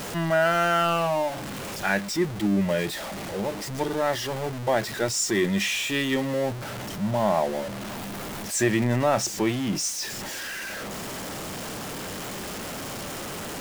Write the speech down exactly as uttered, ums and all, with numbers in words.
А ті думають, от вражого батька син, ще йому мало. Це він і нас поїсть.